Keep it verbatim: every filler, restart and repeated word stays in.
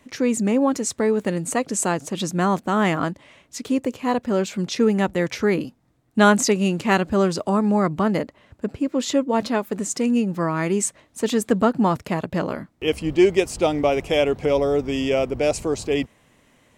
Trees may want to spray with an insecticide such as malathion to keep the caterpillars from chewing up their tree. Non-stinging caterpillars are more abundant, but people should watch out for the stinging varieties, such as the buckmoth caterpillar. If you do get stung by the caterpillar, the, uh, the best first aid